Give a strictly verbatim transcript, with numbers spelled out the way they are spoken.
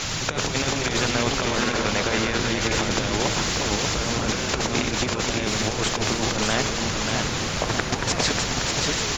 उसका कोई ना कोई रीज़न है उसका मर्डर करने का, ये ये दिखाता है वो मर्डर की बात है, उसको प्रूव करना है।